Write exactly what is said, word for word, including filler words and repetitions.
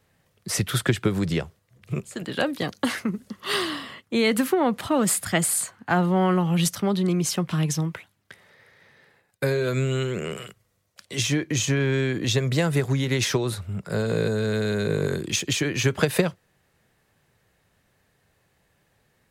C'est tout ce que je peux vous dire. C'est déjà bien. Et êtes-vous en proie au stress avant l'enregistrement d'une émission, par exemple ? euh, je, je, J'aime bien verrouiller les choses. Euh, je, je, je préfère